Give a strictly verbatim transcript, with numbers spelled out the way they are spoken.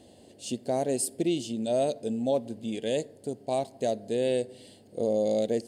și care sprijină în mod direct partea de uh,